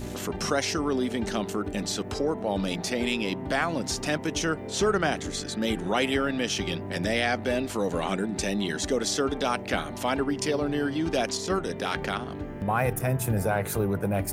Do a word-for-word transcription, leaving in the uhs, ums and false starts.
for pressure relieving comfort and support while maintaining a balanced temperature. Serta Mattress is made right here in Michigan, and they have been for over one hundred ten years. Go to Serta dot com. Find a retailer near you. That's Serta dot com. My attention is actually with the next